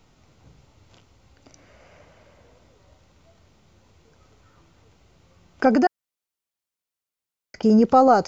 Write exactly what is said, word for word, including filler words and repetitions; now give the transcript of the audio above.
Когда неполадки